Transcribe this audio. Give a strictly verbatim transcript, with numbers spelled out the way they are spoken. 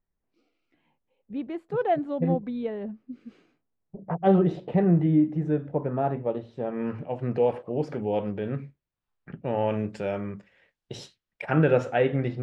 Wie bist du denn so mobil? Also ich kenne die, diese Problematik, weil ich ähm, auf dem Dorf groß geworden bin. Und ähm, ich kannte das eigentlich